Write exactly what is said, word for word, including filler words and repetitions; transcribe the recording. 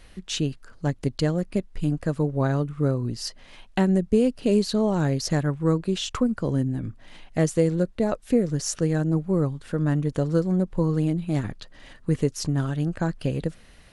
her cheek like the delicate pink of a wild rose, and the big hazel eyes had a roguish twinkle in them as they looked out fearlessly on the world from under the little Napoleon hat with its nodding cockade of